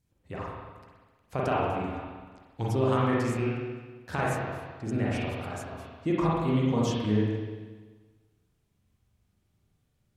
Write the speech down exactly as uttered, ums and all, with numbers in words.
Ja, verdaut wieder. Und so haben wir diesen Kreislauf, diesen Nährstoffkreislauf. Hier kommt Emiko ins Spiel.